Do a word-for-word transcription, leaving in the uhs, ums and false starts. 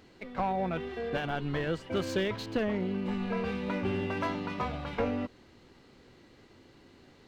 On it, then I'd miss the sixteen.